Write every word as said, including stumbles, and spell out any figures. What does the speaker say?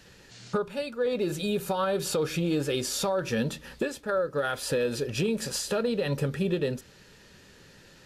Her pay grade is E five, so she is a sergeant. This paragraph says Jinx studied and competed in